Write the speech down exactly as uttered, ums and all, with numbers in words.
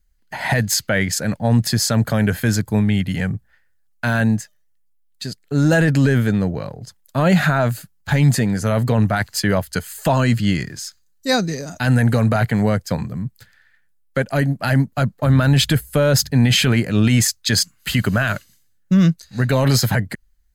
headspace and onto some kind of physical medium and just let it live in the world. I have paintings that I've gone back to after five years. Yeah, yeah. And then gone back and worked on them. But I I I managed to first initially at least just puke them out, mm. regardless of how good